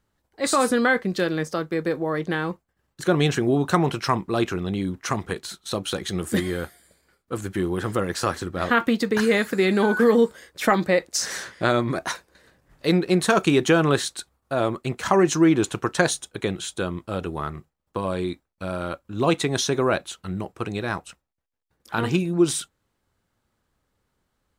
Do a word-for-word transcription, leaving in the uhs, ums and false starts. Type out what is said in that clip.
If I was an American journalist, I'd be a bit worried now. It's going to be interesting. Well, we'll come on to Trump later in the new trumpet subsection of the uh, of the Bugle, which I'm very excited about. Happy to be here for the inaugural trumpet. Um, in in Turkey, a journalist um, encouraged readers to protest against um, Erdogan by uh, lighting a cigarette and not putting it out. And he was